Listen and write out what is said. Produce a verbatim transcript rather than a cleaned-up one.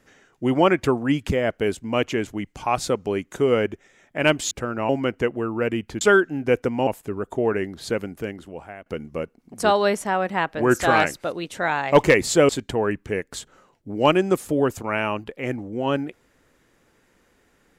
We wanted to recap as much as we possibly could, and I'm certain the moment that we're ready to certain that the moment off the recording, seven things will happen. But it's always how it happens we're to trying. us, but we try. Okay, so Satori picks one in the fourth round and one